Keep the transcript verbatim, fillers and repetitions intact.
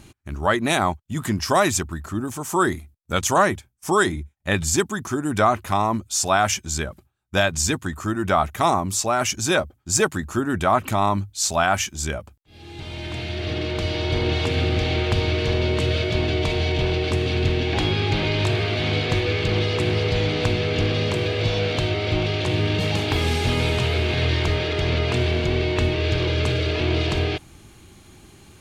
And right now, you can try ZipRecruiter for free. That's right, free at ZipRecruiter.com slash zip. That's ZipRecruiter.com slash zip. ZipRecruiter.com slash zip.